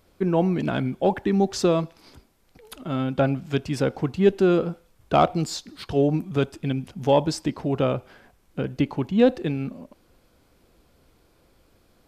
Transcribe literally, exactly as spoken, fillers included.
genommen in einem Ogg-Demuxer. Äh, dann wird dieser kodierte Datenstrom wird in einem Vorbis-Decoder äh, dekodiert in